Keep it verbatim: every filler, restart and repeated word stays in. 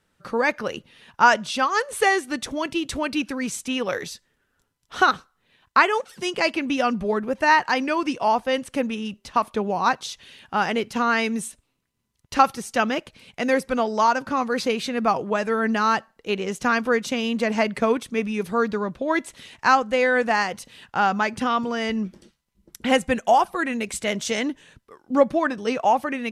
correctly. Uh, John says the twenty twenty-three Steelers. Huh. I don't think I can be on board with that. I know the offense can be tough to watch uh, and at times tough to stomach. And there's been a lot of conversation about whether or not it is time for a change at head coach. Maybe you've heard the reports out there that uh, Mike Tomlin has been offered an extension, reportedly offered an